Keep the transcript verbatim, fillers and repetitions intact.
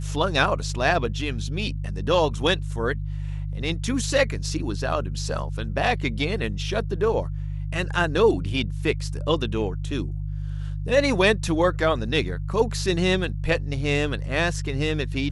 flung out a slab of Jim's meat, and the dogs went for it, and in two seconds he was out himself and back again and shut the door, and I knowed he'd fixed the other door too. Then he went to work on the nigger, coaxing him and petting him and asking him if he'd